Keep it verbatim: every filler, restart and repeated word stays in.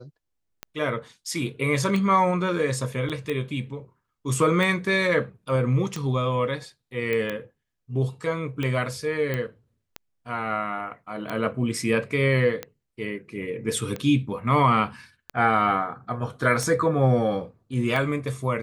Claro, sí, en esa misma onda de desafiar el estereotipo, usualmente, a ver, muchos jugadores eh, buscan plegarse a, a la a la publicidad que, que- que- de sus equipos, ¿no? A, a- a mostrarse como idealmente fuertes.